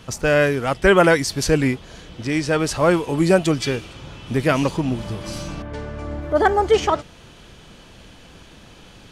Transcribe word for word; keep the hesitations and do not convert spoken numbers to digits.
রাস্তায় রাতের বেলা স্পেশালি যে হিসাবে সবাই অভিযান চলছে দেখে আমরা খুব মুগ্ধ। প্রধানমন্ত্রী